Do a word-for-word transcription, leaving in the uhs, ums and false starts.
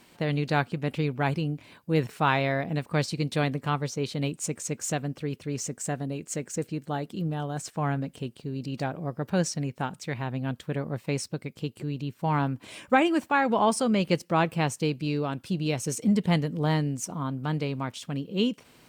their new documentary, Writing with Fire. And of course, you can join the conversation, eight six six, seven three three, six seven eight six. If you'd like, email us, forum at k q e d dot org, or post any thoughts you're having on Twitter or Facebook at K Q E D Forum. Writing with Fire will also make its broadcast debut on P B S's Independent Lens on Monday, March twenty-eighth.